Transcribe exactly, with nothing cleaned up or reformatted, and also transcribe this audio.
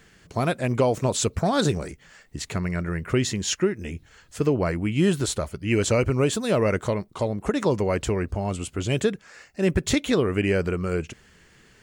planet, and golf, not surprisingly, is coming under increasing scrutiny for the way we use the stuff. At the U S Open recently, I wrote a column, column critical of the way Torrey Pines was presented, and in particular a video that emerged